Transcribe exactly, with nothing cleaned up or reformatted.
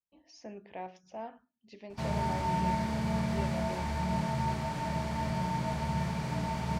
syn krawca, dziewięcioro najemników, dwie wody.